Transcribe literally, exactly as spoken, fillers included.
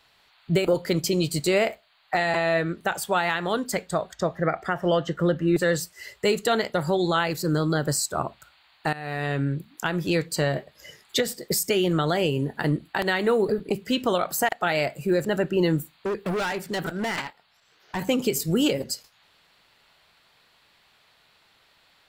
they will continue to do it. Um, that's why I'm on TikTok talking about pathological abusers. They've done it their whole lives and they'll never stop. Um, I'm here to just stay in my lane. And, and I know if people are upset by it who have never been in, who I've never met, I think it's weird.